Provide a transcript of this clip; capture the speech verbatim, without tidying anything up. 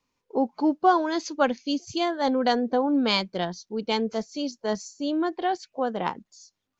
Ocupa una superfície de noranta-un metres, vuitanta-sis decímetres quadrats.